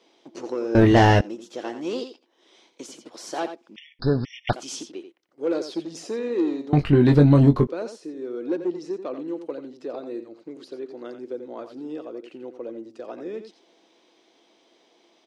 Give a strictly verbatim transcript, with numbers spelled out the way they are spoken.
pour euh, la Méditerranée, et c'est pour ça que vous participez. Voilà, ce lycée, donc le, l'événement Yokopa, c'est euh, labellisé par l'Union pour la Méditerranée. Donc nous, vous savez qu'on a un événement à venir avec l'Union pour la Méditerranée.